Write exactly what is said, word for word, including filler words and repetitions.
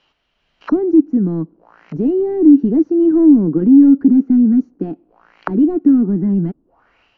本日も ジェイアール 東日本をご利用くださいましてありがとうございます。